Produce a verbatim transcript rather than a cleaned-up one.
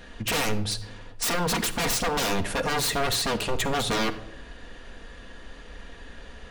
James, seems expressly made for us who are seeking to resolve